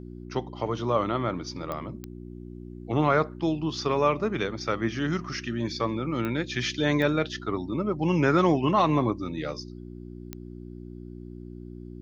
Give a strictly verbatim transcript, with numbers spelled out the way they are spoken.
çok havacılığa önem vermesine rağmen onun hayatta olduğu sıralarda bile mesela Vecihi Hürkuş gibi insanların önüne çeşitli engeller çıkarıldığını ve bunun neden olduğunu anlamadığını yazdı.